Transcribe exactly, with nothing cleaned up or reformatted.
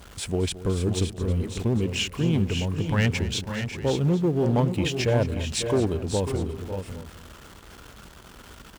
voiced birds of brilliant plumage screamed among the branches, while innumerable monkeys chattered and scolded above him.